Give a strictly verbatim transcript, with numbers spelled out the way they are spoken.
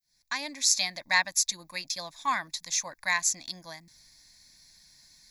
I understand that rabbits do a great deal of harm to the short grass in England.